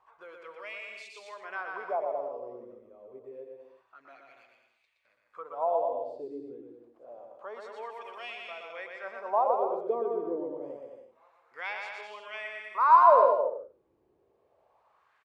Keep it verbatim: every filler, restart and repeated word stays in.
The, the rain, storm, and I, we got a lot of rain, y'all. We did. I'm not going to put it all on the city, but uh, praise the Lord for the rain, by the way, because I think a lot of it was garden growing rain. Grass growing rain, flowers.